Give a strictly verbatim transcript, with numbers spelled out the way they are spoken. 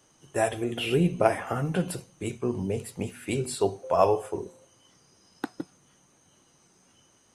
that will read by hundreds of people makes me feel so powerful.